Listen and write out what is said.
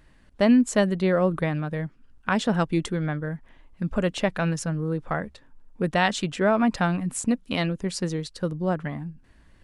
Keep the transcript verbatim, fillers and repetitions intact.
Then said the dear old grandmother, I shall help you to remember, and put a check on this unruly part. With that she drew out my tongue and snipped the end with her scissors till the blood ran.